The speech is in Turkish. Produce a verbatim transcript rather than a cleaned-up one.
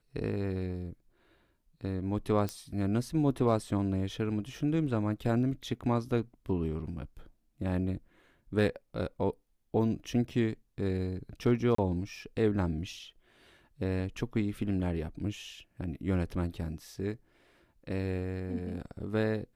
e, e, motivasyon, yani nasıl motivasyonla yaşarımı düşündüğüm zaman kendimi çıkmazda buluyorum hep. Yani ve e, o on çünkü e, çocuğu olmuş, evlenmiş, e, çok iyi filmler yapmış, yani yönetmen kendisi. Ee, ve